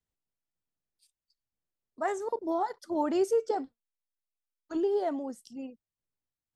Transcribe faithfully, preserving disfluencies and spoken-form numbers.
बस वो बहुत थोड़ी सी चपली है मोस्टली।